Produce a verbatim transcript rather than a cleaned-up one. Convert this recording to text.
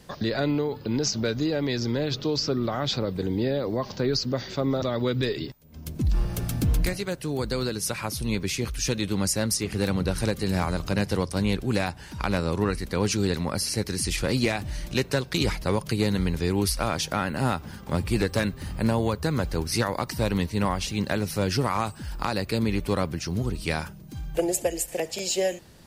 لأنه النسبة دي ما يزمهاش توصل لعشرة بالمئة وقت يصبح فما وبائي. كاتبة الدولة للصحة سونيا بشيخ تشدد مسامسي خلال مداخلة لها على القناة الوطنية الأولى على ضرورة التوجه إلى المؤسسات الاستشفائية للتلقيح توقيا من فيروس إتش إن إيه، مؤكدة أنه تم توزيع أكثر من اثنين وعشرين ألف جرعة على كامل تراب الجمهورية. بالنسبة للاستراتيجية